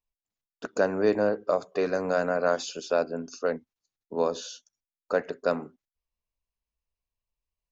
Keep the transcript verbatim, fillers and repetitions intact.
The convener of Telangana Rashtra Sadhana Front was Katakam.